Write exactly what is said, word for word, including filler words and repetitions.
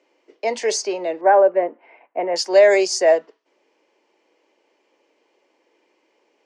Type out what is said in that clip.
interesting and relevant. And as Larry said,